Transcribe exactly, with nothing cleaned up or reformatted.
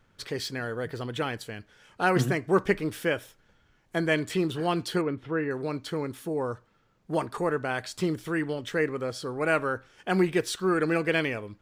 case scenario, right? Because I'm a Giants fan. I always mm-hmm. think we're picking fifth, and then teams one, two, and three, or one, two, and four want quarterbacks. Team three won't trade with us or whatever, and we get screwed and we don't get any of them.